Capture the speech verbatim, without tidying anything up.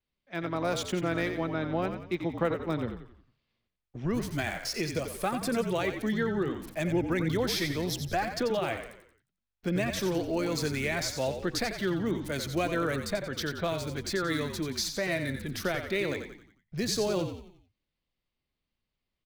N M L S two nine eight one nine one, Equal Credit Lender. RoofMax is the fountain of light for your roof and will bring your shingles back to life. The natural oils in the asphalt protect your roof as weather and temperature cause the material to expand and contract daily. This oil